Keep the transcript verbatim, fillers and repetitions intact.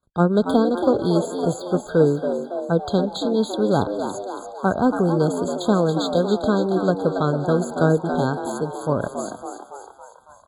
Our mechanical ease is reproved, our tension is relaxed, our ugliness is challenged every time we look upon those garden paths and forests.